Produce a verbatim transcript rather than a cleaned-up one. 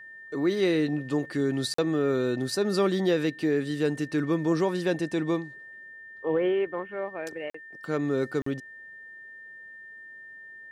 Oui, et donc euh, nous sommes euh, nous sommes en ligne avec euh, Viviane Tettelbaum. Bonjour Viviane Tettelbaum. Oui, bonjour euh, Blaise. Comme euh, comme le dit